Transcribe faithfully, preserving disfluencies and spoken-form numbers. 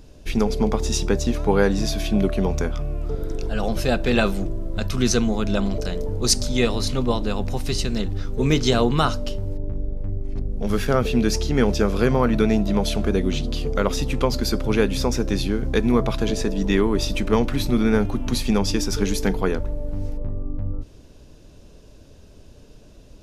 Financement participatif pour réaliser ce film documentaire. Alors on fait appel à vous, à tous les amoureux de la montagne, aux skieurs, aux snowboarders, aux professionnels, aux médias, aux marques. On veut faire un film de ski, mais on tient vraiment à lui donner une dimension pédagogique. Alors si tu penses que ce projet a du sens à tes yeux, aide-nous à partager cette vidéo, et si tu peux en plus nous donner un coup de pouce financier, ce serait juste incroyable.